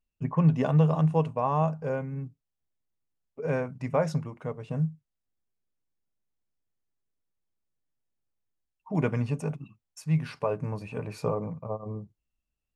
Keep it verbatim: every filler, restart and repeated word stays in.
Sekunde, die andere Antwort war ähm, äh, die weißen Blutkörperchen. Puh, da bin ich jetzt etwas zwiegespalten, muss ich ehrlich sagen. Ähm,